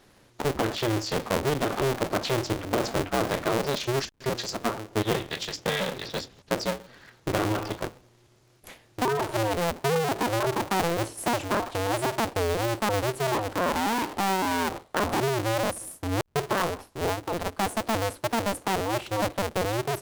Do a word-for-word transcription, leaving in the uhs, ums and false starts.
au pacienții COVID, acum că pacienții intubați pentru alte cauze și nu știu ce să facă cu ei. Deci este, este o situație dramatică. Să-și vaccineze copiii în condițiile în care avem virus mutant, pentru că se tot discută despre noi și noi întâlnim